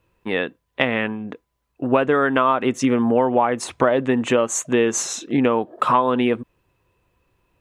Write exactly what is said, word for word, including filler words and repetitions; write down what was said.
it, and whether or not it's even more widespread than just this, you know, colony of